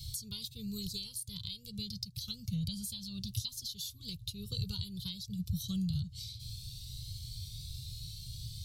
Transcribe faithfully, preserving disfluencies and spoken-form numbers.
Zum Beispiel Molières Der eingebildete Kranke. Das ist ja so die klassische Schullektüre über einen reichen Hypochonder.